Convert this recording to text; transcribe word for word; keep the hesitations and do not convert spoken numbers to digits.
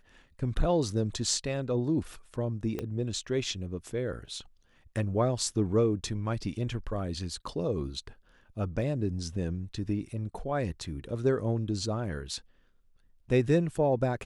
compels them to stand aloof from the administration of affairs, and whilst the road to mighty enterprise is closed, abandons them to the inquietude of their own desires. They then fall back